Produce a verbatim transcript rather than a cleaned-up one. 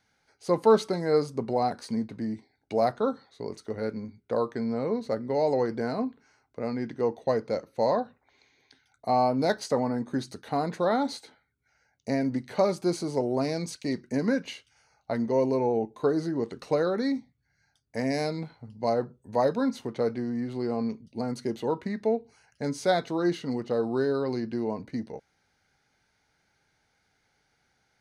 So first thing is the blacks need to be blacker. So let's go ahead and darken those. I can go all the way down, but I don't need to go quite that far. Uh, next, I want to increase the contrast. And because this is a landscape image, I can go a little crazy with the clarity and vib vibrance, which I do usually on landscapes or people, and saturation, which I rarely do on people.